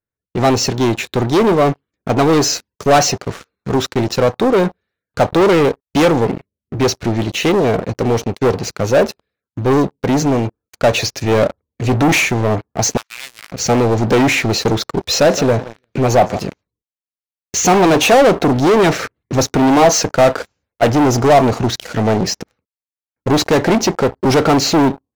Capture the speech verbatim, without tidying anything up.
Ивана Сергеевича Тургенева, одного из классиков русской литературы, который первым, без преувеличения, это можно твердо сказать, был признан в качестве ведущего, основного, самого выдающегося русского писателя на Западе. С самого начала Тургенев воспринимался как один из главных русских романистов. Русская критика уже к концу